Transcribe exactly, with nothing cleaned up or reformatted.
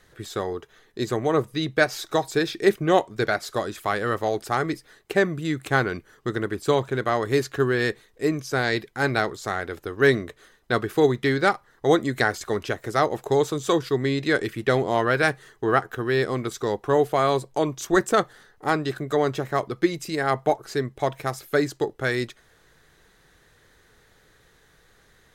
episode is on one of the best Scottish, if not the best Scottish fighter of all time. It's Ken Buchanan. We're going to be talking about his career inside and outside of the ring. Now, before we do that, I want you guys to go and check us out, of course, on social media. If you don't already, we're at career underscore profiles on Twitter, and you can go and check out the B T R Boxing Podcast Facebook page.